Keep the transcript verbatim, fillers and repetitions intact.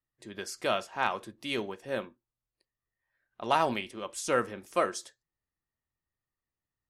to discuss how to deal with him. Allow me to observe him first.